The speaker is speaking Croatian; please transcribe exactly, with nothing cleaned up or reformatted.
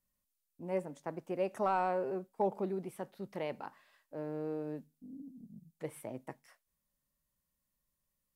ne znam šta bi ti rekla, koliko ljudi sad tu treba. E, desetak.